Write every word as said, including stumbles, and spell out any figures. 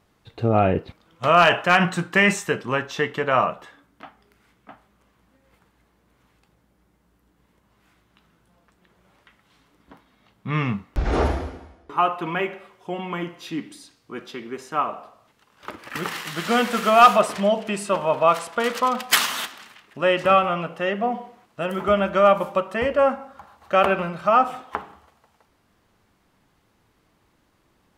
to try it. Alright, time to taste it. Let's check it out. Mmm. How to make homemade chips. Let's check this out. We're going to grab a small piece of a wax paper, lay it down on the table. Then we're going to grab a potato, cut it in half.